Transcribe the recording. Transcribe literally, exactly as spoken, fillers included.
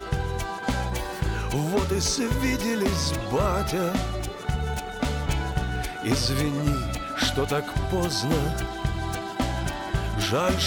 Вот и свиделись, батя. Извини, что так поздно. Жаль,